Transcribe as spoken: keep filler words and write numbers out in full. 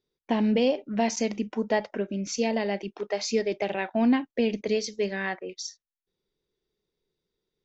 També va ser diputat provincial a la Diputació de Tarragona per tres vegades.